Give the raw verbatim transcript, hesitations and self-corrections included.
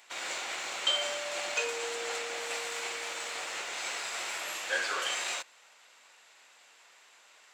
Entering.